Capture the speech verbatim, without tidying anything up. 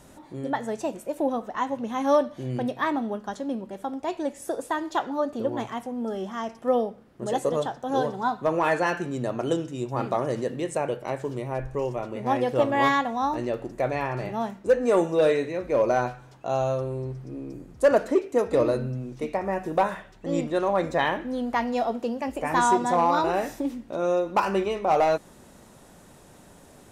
Ừ. Những bạn giới trẻ thì sẽ phù hợp với iPhone mười hai hơn. Ừ. Còn những ai mà muốn có cho mình một cái phong cách lịch sự sang trọng hơn thì đúng lúc rồi. này iPhone mười hai Pro mới là sự lựa chọn tốt hơn, đúng, đúng không? Và ngoài ra thì nhìn ở mặt lưng thì hoàn ừ. toàn có thể nhận biết ra được iPhone mười hai Pro và mười hai thường, nhờ camera đúng không? Đúng không? Nhờ cụm camera này. Rất nhiều người theo kiểu là uh, rất là thích theo kiểu ừ. là cái camera thứ ba. Ừ. Nhìn cho nó hoành tráng. Nhìn càng nhiều ống kính càng xịn sò mà, đúng không? Đấy. uh, bạn mình ấy bảo là